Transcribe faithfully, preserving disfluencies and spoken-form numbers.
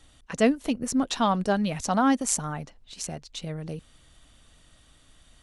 "I don't think there's much harm done yet on either side," she said cheerily.